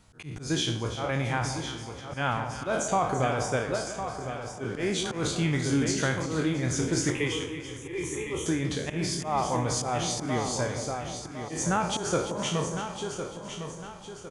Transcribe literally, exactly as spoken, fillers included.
position without any hassle. Now, let's talk about aesthetics. The beige color scheme exudes tranquility and sophistication, seamlessly into any spa or massage studio setting. It's not just a functional